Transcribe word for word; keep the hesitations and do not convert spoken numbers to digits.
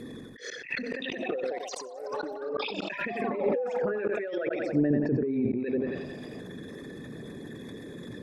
Perfect. It does kind of feel like it's meant to be